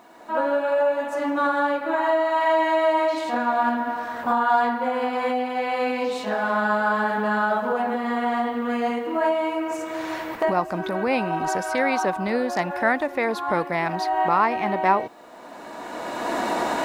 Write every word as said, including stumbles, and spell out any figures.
Birds in migration, a nation of women with wings. Welcome to Wings, a series of news and current affairs programs by and about